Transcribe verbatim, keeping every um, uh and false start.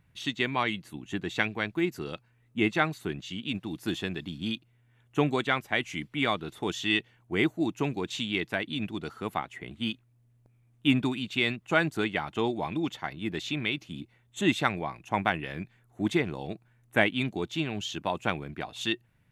世界贸易组织的相关规则，也将损及印度自身的利益。中国将采取必要的措施，维护中国企业在印度的合法权益。印度一间专责亚洲网络产业的新媒体志向网创办人胡建龙在英国《金融时报》撰文表示，